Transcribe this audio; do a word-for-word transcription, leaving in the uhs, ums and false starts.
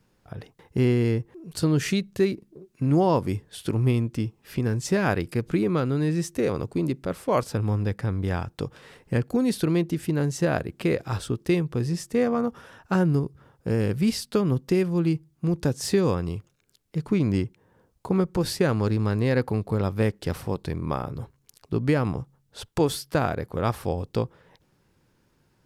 E sono usciti nuovi strumenti finanziari che prima non esistevano, quindi per forza il mondo è cambiato, e alcuni strumenti finanziari che a suo tempo esistevano hanno eh, visto notevoli mutazioni. E quindi come possiamo rimanere con quella vecchia foto in mano? Dobbiamo spostare quella foto